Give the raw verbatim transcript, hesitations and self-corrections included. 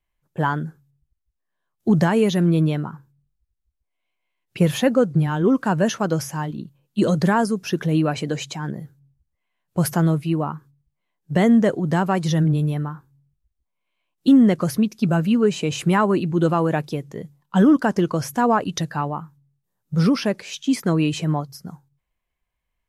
Plan. Udaje, że mnie nie ma. Pierwszego dnia Lulka weszła do sali i od razu przykleiła się do ściany. Postanowiła: będę udawać, że mnie nie ma. Inne kosmitki bawiły się, śmiały i budowały rakiety, a Lulka tylko stała i czekała. Brzuszek ścisnął jej się mocno.